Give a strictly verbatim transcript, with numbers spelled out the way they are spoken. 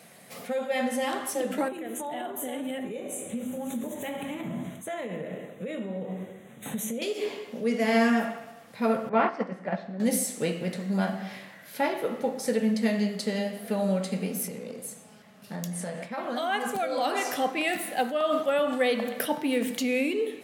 program is out, so the program's out there, yeah. Yes, people want to book, they can. So we will proceed with our poet-writer discussion, and this week we're talking about favourite books that have been turned into film or T V series. And so Carolyn, oh, I've brought along a copy of a well well read copy of Dune.